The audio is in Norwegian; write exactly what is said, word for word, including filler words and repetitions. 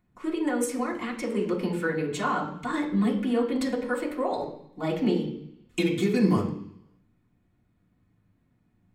including those who aren't actively looking for a new job, but might be open to the perfect role, like me. In a given month,